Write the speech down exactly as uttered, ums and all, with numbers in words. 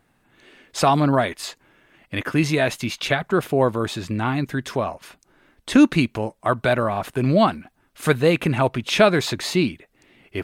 Solomon writes in Ecclesiastes chapter four, verses nine through twelve, "Two people are better off than one, for they can help each other succeed. If